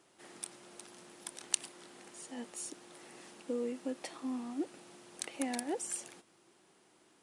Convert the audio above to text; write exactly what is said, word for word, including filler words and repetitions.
That's Louis Vuitton, Paris.